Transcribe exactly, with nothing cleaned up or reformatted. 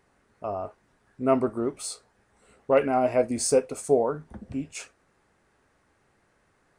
uh, number groups. Right now I have these set to four each.